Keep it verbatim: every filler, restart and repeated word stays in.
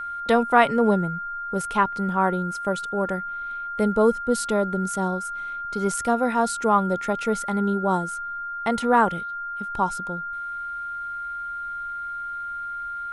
"Don't frighten the women," was Captain Harding's first order. Then both bestirred themselves to discover how strong the treacherous enemy was, and to rout it, if possible.